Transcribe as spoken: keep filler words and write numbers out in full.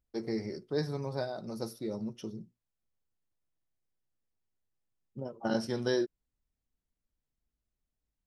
De que pues eso no se ha, no se ha estudiado mucho, ¿sí? La radiación de...